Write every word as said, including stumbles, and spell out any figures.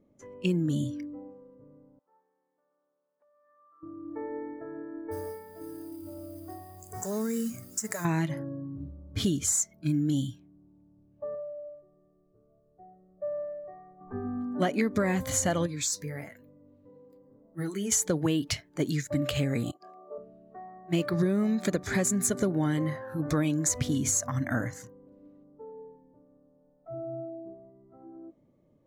in me. Glory to God, peace in me. Let your breath settle your spirit. Release the weight that you've been carrying. Make room for the presence of the one who brings peace on earth.